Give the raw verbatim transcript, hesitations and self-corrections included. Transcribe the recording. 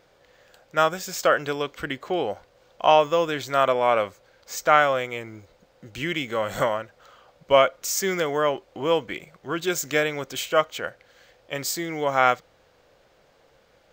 Now this is starting to look pretty cool. Although there's not a lot of styling and beauty going on, but soon there will, will be. We're just getting with the structure, and soon we'll have